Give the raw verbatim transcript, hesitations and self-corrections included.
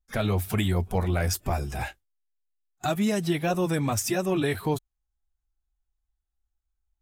calofrío por la espalda. Había llegado demasiado lejos